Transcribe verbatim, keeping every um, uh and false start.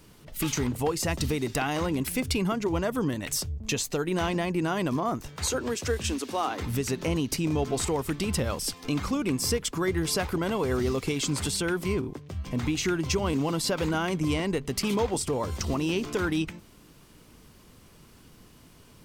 Featuring voice-activated dialing and fifteen hundred whenever minutes. Just thirty-nine ninety-nine a month. Certain restrictions apply. Visit any T-Mobile store for details, including six greater Sacramento area locations to serve you. And be sure to join one oh seven point nine The End at the T-Mobile store, twenty-eight thirty